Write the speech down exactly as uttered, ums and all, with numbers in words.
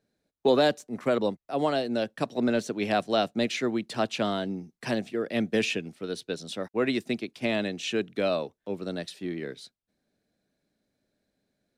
Well, that's incredible. I want to, in the couple of minutes that we have left, make sure we touch on kind of your ambition for this business, or where do you think it can and should go over the next few years?